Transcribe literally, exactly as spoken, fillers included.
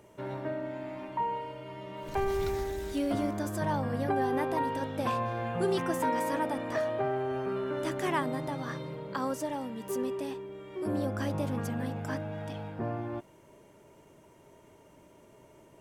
悠々と空を泳ぐあなたにとって海こそが空だった。だからあなたは青空を見つめて海を描いてるんじゃないかって。